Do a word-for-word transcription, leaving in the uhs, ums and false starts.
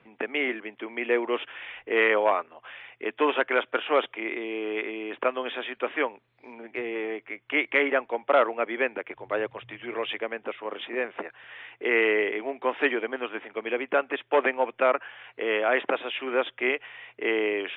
vinte mil, veintiún mil euros eh, ao ano. Eh, todas aquelas persoas que, eh, estando en esa situación, eh, que, que, que irán comprar unha vivenda que vaya a constituir, lóxicamente, a súa residencia eh, en un concello de menos de cinco mil habitantes, poden optar eh, a estas axudas que eh,